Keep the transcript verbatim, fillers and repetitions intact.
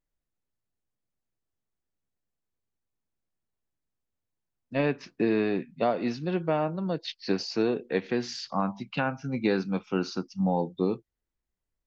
Evet, e, ya İzmir'i beğendim açıkçası. Efes Antik Kenti'ni gezme fırsatım oldu.